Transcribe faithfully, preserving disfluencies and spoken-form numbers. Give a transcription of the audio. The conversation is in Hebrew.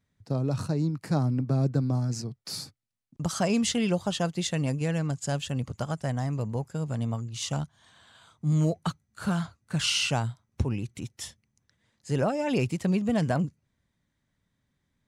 על החיים כאן, באדמה הזאת. בחיים שלי לא חשבתי שאני אגיע למצב שאני פותחת את העיניים בבוקר ואני מרגישה מועקה קשה פוליטית. זה לא היה לי, הייתי תמיד בן אדם